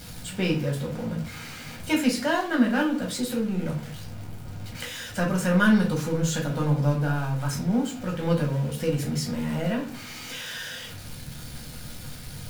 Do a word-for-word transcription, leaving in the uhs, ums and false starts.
σπίτι, ας το πούμε. Και φυσικά ένα μεγάλο ταψί στρογγυλό. Θα προθερμάνουμε το φούρνο στους εκατόν ογδόντα βαθμούς, προτιμότερο στη ρύθμιση με αέρα.